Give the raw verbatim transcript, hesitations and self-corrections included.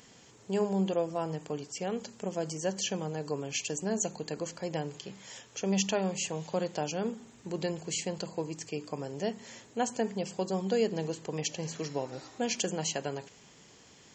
Nieumundurowany policjant prowadzi zatrzymanego mężczyznę zakutego w kajdanki. Przemieszczają się korytarzem budynku świętochłowickiej komendy, następnie wchodzą do jednego z pomieszczeń służbowych. Mężczyzna siada na